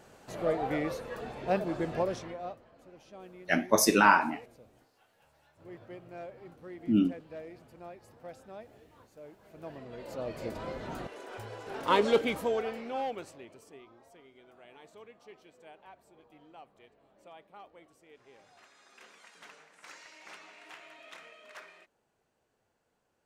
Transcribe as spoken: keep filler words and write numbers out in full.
อย่างก็ซิลล่าเนี่ยI'm looking forward enormously to seeing Singing in the Rain. I saw it in Chichester and absolutely loved it, so I can't wait to see it here.